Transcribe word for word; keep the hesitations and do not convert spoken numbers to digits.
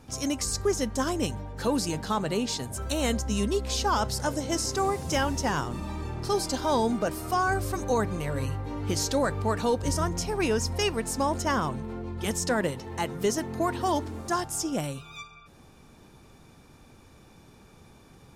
in exquisite dining, cozy accommodations, and the unique shops of the historic downtown. Close to home, but far from ordinary, historic Port Hope is Ontario's favorite small town. Get started at visit port hope dot c a.